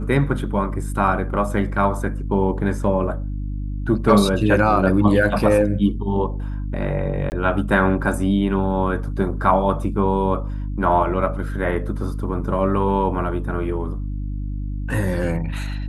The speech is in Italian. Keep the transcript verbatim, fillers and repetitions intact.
tempo ci può anche stare, però se il caos è tipo, che ne so, la- tutto, caos cioè, generale, la quindi tua vita fa anche schifo, eh, la vita è un casino, è tutto un caotico, no, allora preferirei tutto sotto controllo, ma la vita è noiosa. eh,